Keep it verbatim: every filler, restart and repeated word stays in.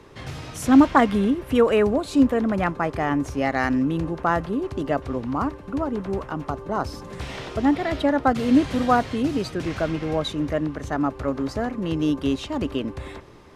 Selamat pagi, V O A Washington menyampaikan siaran Minggu pagi tiga puluh Maret dua ribu empat belas. Pengantar acara pagi ini Purwati di studio kami di Washington bersama produser Nini G. Syadikin.